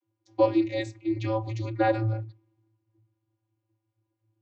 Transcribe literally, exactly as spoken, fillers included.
با این اسم اینجا وجود ندارد.